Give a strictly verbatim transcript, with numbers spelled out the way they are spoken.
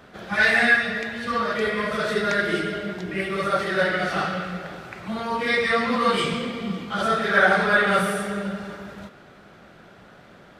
大変貴重な経験をさせていただき、勉強させていただきました。この経験をもとに、あさってから始まります